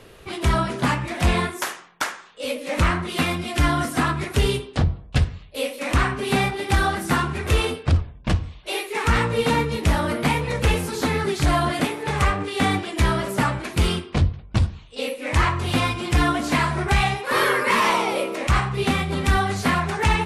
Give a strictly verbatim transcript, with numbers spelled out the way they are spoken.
You know it, clap your hands. If you're happy and you know it, stomp your feet. If you're happy and you know it, stomp your feet. If you're happy and you know it, then your face will surely show it. If you're happy and you know it, stomp your feet. If you're happy and you know it, shout hooray, hooray! If you're happy and you know it, shout hooray.